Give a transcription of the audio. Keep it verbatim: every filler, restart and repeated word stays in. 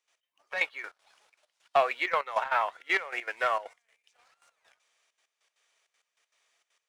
Thank you. Oh, you don't know how. You don't even know.